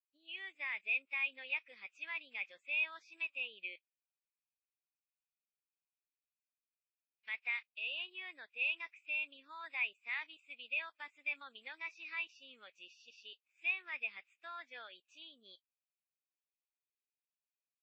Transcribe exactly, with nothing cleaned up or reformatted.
ユーザー全体の約はちわりが女性を占めている。また、エーユー の定額制見放題サービスビデオパスでも見逃し配信を実施し、せんわで初登場いちいに。